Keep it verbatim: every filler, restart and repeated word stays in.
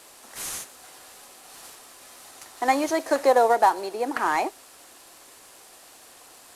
And I usually cook it over about medium high.